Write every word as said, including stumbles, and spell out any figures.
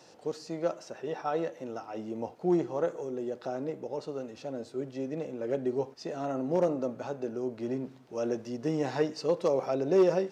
kursiga saxiixaya in la cayimo kuwii hore oo la yaqaanay boqol soddon iyo shan aan soo jeedinay in laga dhigo si aanan muran dambe hadda loo gelin waa la diidan yahay sababtoo ah waxa la leeyahay